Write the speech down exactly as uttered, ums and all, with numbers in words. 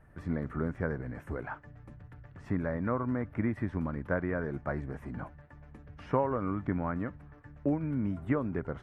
sin la influencia de Venezuela, sin la enorme crisis humanitaria del país vecino. Solo en el último año, un millón de personas